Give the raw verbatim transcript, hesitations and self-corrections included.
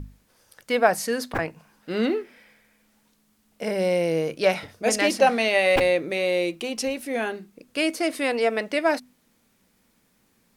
det var et sidespring. Mm. Øh, ja. Hvad skete altså, der med, med G T-fyren? G T-fyren, jamen det var